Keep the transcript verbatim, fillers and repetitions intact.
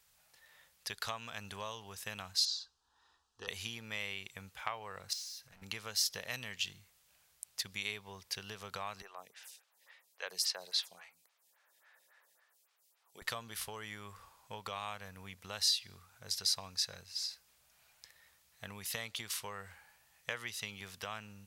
to come and dwell within us, that He may empower us and give us the energy to be able to live a godly life that is satisfying. We come before You, O God, and we bless You, as the song says. And we thank You for everything You've done